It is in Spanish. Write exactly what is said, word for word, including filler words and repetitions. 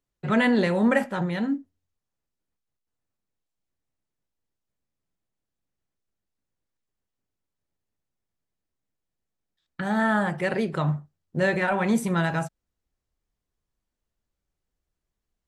¿Le ponen legumbres también? Ah, qué rico. Debe quedar buenísima la casa.